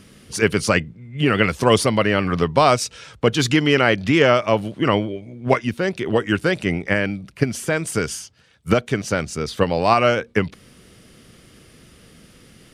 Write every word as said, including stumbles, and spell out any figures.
if it's like, you know, going to throw somebody under the bus, but just give me an idea of, you know, what you think, what you're thinking. And consensus, the consensus from a lot of imp-